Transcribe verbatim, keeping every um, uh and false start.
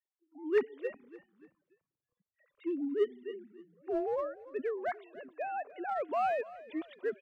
Listen. To listen for the direction of God in our lives through Scripture.